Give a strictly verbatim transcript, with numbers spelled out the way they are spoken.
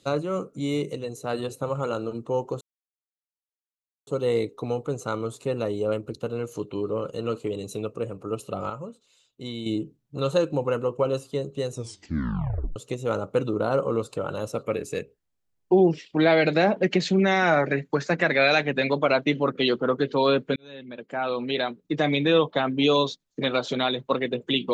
ensayo y el ensayo estamos hablando un poco sobre cómo pensamos que la I A va a impactar en el futuro en lo que vienen siendo, por ejemplo, los trabajos. Y no sé, como por ejemplo, cuáles pi- piensas los que se van a perdurar o los que van a desaparecer. Uf, la verdad es que es una respuesta cargada la que tengo para ti porque yo creo que todo depende del mercado, mira, y también de los cambios generacionales, porque te explico.